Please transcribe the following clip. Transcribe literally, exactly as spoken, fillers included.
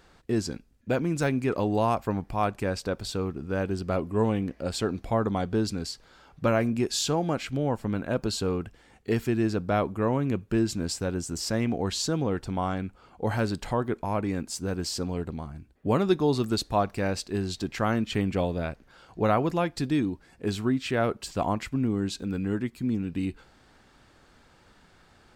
isn't. That means I can get a lot from a podcast episode that is about growing a certain part of my business, but I can get so much more from an episode if it is about growing a business that is the same or similar to mine, or has a target audience that is similar to mine. One of the goals of this podcast is to try and change all that. What I would like to do is reach out to the entrepreneurs in the nerdy community